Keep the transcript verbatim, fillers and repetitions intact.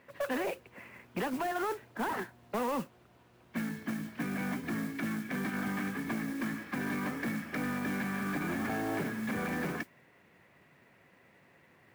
Dali, ginagbay lang, ha? Oo.